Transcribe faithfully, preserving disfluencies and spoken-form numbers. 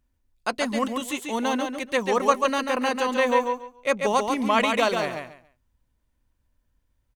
ਅਤੇ ਹੁਣ ਤੁਸੀਂ ਉਨ੍ਹਾਂ ਨੂੰ ਕਿਤੇ ਹੋਰ ਵਰਤੋਂ ਨਾ ਕਰਨਾ ਚਾਹੁੰਦੇ ਹੋ? ਇਹ ਬਹੁਤ ਹੀ ਮਾੜੀ ਗੱਲ ਹੈ।